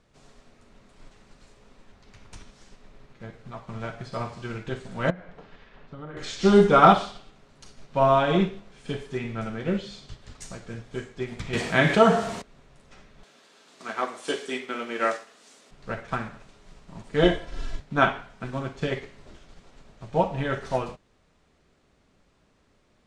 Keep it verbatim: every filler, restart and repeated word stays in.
Okay, not going to let me, so I'll have to do it a different way. So I'm going to extrude that by fifteen millimeters. Type in fifteen, hit enter. And I have a fifteen millimeter rectangle. Okay, now I'm going to take a button here called